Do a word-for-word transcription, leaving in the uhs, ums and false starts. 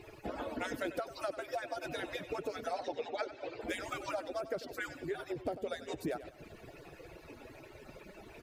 han enfrentado una pérdida de más de tres mil puestos de trabajo, con lo cual, de nuevo, la comarca sufre un gran impacto en la industria.